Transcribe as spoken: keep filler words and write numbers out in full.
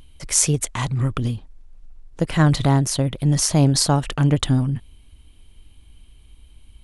succeeds admirably," the Count had answered in the same soft undertone.